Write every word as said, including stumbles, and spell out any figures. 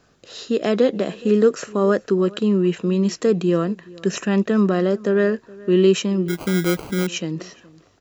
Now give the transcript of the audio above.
he added that he looks forward to working with Minister Dion to strengthen bilateral relations between both nations.